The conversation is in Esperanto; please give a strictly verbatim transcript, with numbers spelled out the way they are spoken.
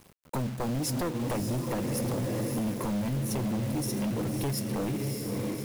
Komponisto kaj gitaristo, li komence ludis en orkestroj.